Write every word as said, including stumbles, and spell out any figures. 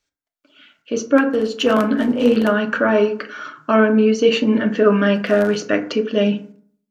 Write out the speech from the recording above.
His brothers John and Eli Craig are a musician and filmmaker respectively.